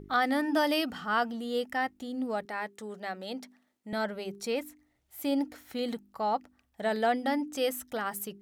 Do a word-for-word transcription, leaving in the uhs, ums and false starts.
आनन्दले भाग लिएका तिनवटा tournament Norway chess, Sinquefield cup र लन्डन चेस क्लासिक